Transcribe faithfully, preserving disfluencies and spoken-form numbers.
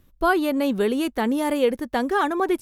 அப்பா என்னை வெளியே தனி அறை எடுத்து தங்க அனுமதிச்சிட்டாங்க.